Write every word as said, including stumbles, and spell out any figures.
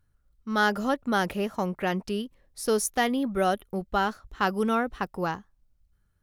মাঘত মাঘে সংক্ৰান্তি চোস্তানী ব্ৰত উপাস ফাগুণৰ ফাকুৱা